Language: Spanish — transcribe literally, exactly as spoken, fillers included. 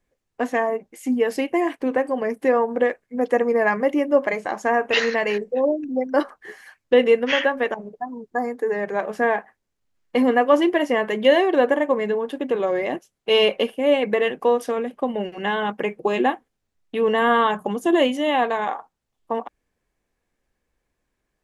O sea, si yo soy tan astuta como este hombre, me terminarán metiendo presa. O sea, terminaré yo vendiendo, vendiendo metanfetamina a esta gente, de verdad. O sea, es una cosa impresionante. Yo de verdad te recomiendo mucho que te lo veas. Eh, es que ver el Cold Soul es como una precuela y una, ¿cómo se le dice a la,